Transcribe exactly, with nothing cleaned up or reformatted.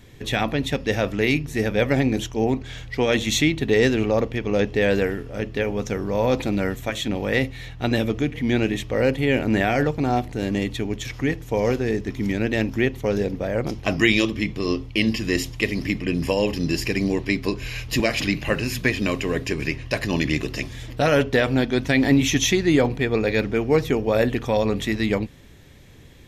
The championship, they have leagues, they have everything that's going. So as you see today, there's a lot of people out there, they're out there with their rods and they're fishing away, and they have a good community spirit here, and they are looking after the nature, which is great for the, the community and great for the environment. And bringing other people into this, getting people involved in this, getting more people to actually participate in outdoor activity, that can only be a good thing. That is definitely a good thing, and you should see the young people. Like, it'll be worth your while to call and see the young